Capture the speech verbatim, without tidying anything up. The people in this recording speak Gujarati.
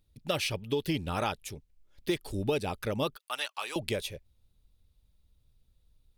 ના શબ્દોથી નારાજ છું. તે ખૂબ જ આક્રમક અને અયોગ્ય છે.